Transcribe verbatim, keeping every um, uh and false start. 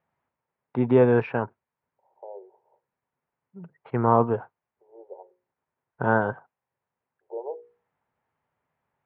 Didier Deschamps. Hayır. Kim abi? Zidane. He. Demek